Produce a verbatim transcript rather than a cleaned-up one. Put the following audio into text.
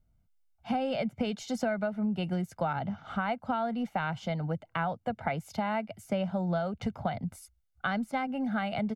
Hey, it's Paige DeSorbo from Giggly Squad. High quality fashion without the price tag. Say hello to Quince. I'm snagging high-end